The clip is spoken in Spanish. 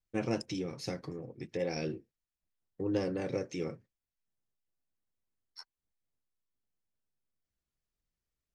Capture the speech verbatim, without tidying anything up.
narrativa, o sea, como literal, una narrativa.